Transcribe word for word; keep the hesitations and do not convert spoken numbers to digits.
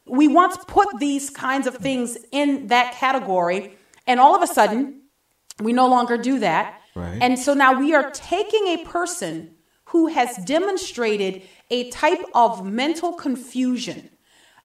we once put these kinds of things in that category, and all of a sudden, we no longer do that. Right. And so now we are taking a person who has demonstrated a type of mental confusion